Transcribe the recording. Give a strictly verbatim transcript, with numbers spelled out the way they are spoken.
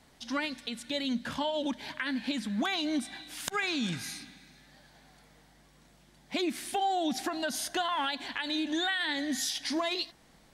strength, it's getting cold, and his wings freeze. He falls from the sky and he lands straight